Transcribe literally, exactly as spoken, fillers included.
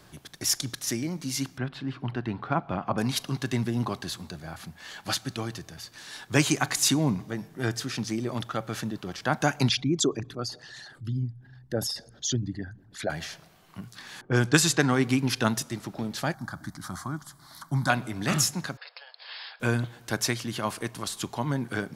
Es gibt Seelen, die sich plötzlich unter den Körper, aber nicht unter den Willen Gottes unterwerfen. Was bedeutet das? Welche Aktion wenn, äh, zwischen Seele und Körper findet dort statt? Da entsteht so etwas wie das sündige Fleisch. Äh, das ist der neue Gegenstand, den Foucault im zweiten Kapitel verfolgt, um dann im letzten Kapitel äh, tatsächlich auf etwas zu kommen, äh,